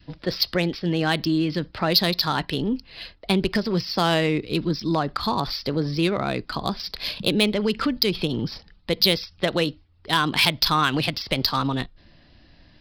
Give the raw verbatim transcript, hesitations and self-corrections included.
the sprints and the ideas of prototyping, and because it was so, it was low cost, it was zero cost, it meant that we could do things, but just that we um, had time, we had to spend time on it.